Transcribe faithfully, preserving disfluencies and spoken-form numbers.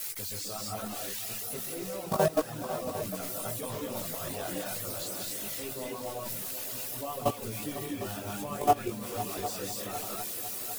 Ja se sana, että ei ole laittaa valmiita johtamaan järjestelmästä. Ei ole valmiita tyytymäärään vaikutukseen.